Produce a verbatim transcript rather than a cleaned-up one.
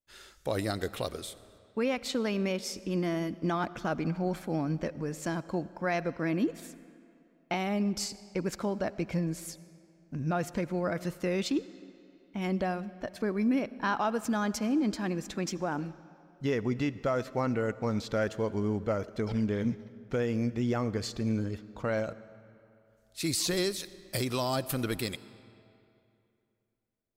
by younger clubbers? We actually met in a nightclub in Hawthorn that was uh, called Grabber Grannies, and it was called that because most people were over thirty, and uh, that's where we met. Uh, I was nineteen and Tony was twenty-one. Yeah, we did both wonder at one stage what we were both doing then, being the youngest in the crowd. She says he lied from the beginning.